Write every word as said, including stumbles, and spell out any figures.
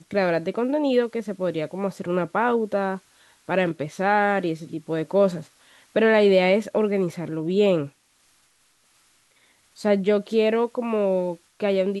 creadoras de contenido que se podría como hacer una pauta para empezar y ese tipo de cosas. Pero la idea es organizarlo bien. O sea, yo quiero como que haya un